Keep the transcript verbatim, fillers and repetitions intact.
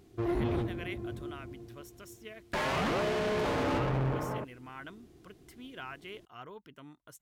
देहलीनगरे अधुना विध्वस्तस्य निर्माणं पृथ्वीराजे आरोपितम् अस्ति।